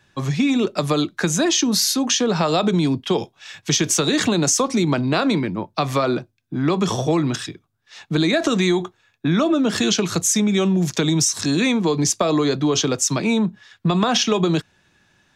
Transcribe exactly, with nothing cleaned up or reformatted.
מבהיל, אבל כזה שהוא סוג של הרע במיעוטו, ושצריך לנסות להימנע ממנו, אבל לא בכל מחיר. וליתר דיוק, לא במחיר של חצי מיליון מובטלים שכירים, ועוד מספר לא ידוע של עצמאים, ממש לא במחיר.